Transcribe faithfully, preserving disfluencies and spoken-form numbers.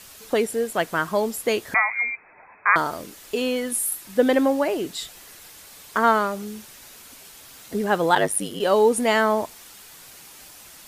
places like my home state um, is the minimum wage. Um, you have a lot of C E Os now